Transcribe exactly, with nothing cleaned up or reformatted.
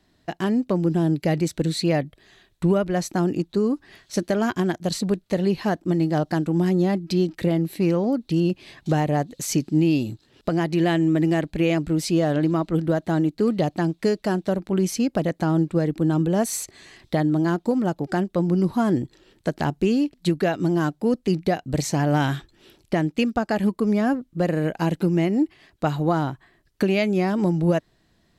Pembunuhan gadis berusia dua belas tahun itu setelah anak tersebut terlihat meninggalkan rumahnya di Granville di barat Sydney. Pengadilan mendengar pria yang berusia lima puluh dua tahun itu datang ke kantor polisi pada tahun dua ribu enam belas dan mengaku melakukan pembunuhan, tetapi juga mengaku tidak bersalah. Dan tim pakar hukumnya berargumen bahwa kliennya membuat